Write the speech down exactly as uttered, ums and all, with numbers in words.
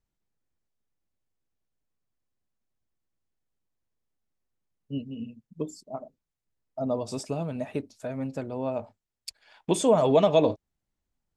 م- م- م. بص، انا أنا باصص لها من ناحيه، فاهم انت اللي هو، بص هو هو انا غلط.